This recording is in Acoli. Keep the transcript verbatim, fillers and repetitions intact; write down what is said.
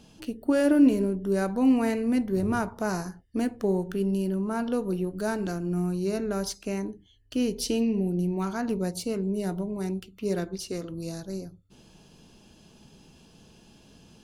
Kikwero nino dwe abongwen me dwe me apar me por pi nino ma lobo Uganda onongo iye loc ken ki i cing muni mwaka alip acel mia abongwen ki pyera abicel wiye aryo.